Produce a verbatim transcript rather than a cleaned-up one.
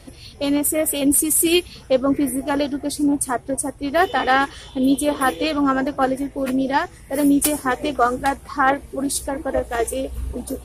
NSS, NCC এবং physical এডুকেশনের ছাত্রছাত্রীরা তারা নিজে হাতে এবং আমাদের কলেজের কর্মীরা তারা নিজে হাতে গঙ্গার ধার পরিষ্কার করার কাজে